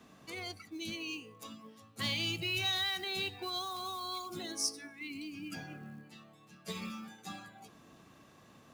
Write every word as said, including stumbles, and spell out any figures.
with me may be an equal mystery.